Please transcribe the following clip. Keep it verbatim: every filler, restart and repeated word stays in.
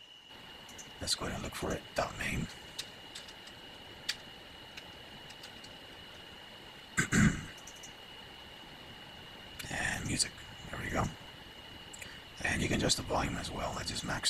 Let's go ahead and look for it. .main. And music. There we go. And you can adjust the volume as well. I just maxed